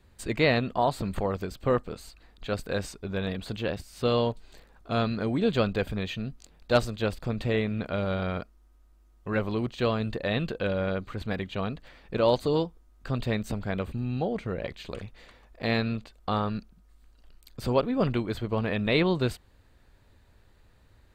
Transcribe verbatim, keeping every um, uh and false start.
It's again awesome for this purpose, just as the name suggests. So um, a wheel joint definition doesn't just contain a revolute joint and a prismatic joint, it also contains some kind of motor actually. And um, so what we want to do is we want to enable this